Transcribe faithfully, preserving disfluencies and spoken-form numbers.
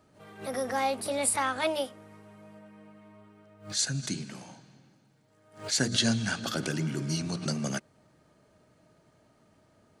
Nagagalit sila sa akin eh. Santino, sadyang napakadaling lumimot ng mga